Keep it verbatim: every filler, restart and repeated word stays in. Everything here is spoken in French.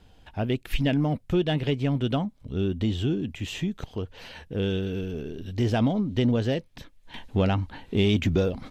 avec finalement peu d'ingrédients dedans, euh, des œufs, du sucre, euh, des amandes, des noisettes, voilà, et du beurre.